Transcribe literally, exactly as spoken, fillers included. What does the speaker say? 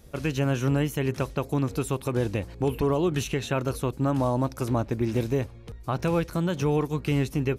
жана журналист Али Токтокуновду сотко берди. Бул тууралуу Бишкек шаардык сотуна маалымат кызматы билдирди. Атап айтканда, жогорку кеңештин